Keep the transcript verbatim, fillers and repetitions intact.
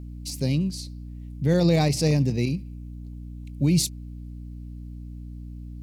these things. Verily I say unto thee, we